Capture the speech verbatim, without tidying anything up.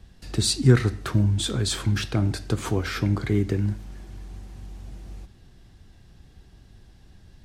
des Irrtums als vom Stand der Forschung reden.